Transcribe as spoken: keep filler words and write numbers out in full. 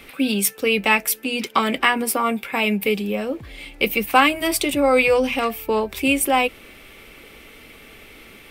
Increase playback speed on Amazon Prime Video. If you find this tutorial helpful, please like